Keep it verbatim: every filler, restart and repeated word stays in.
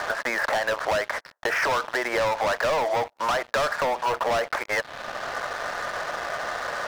to see kind of like this short video of like, oh, what might Dark Souls look like in